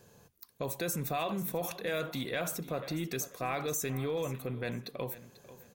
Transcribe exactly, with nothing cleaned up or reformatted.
Auf dessen Farben focht er die erste Partie des Prager Senioren-Convent auf.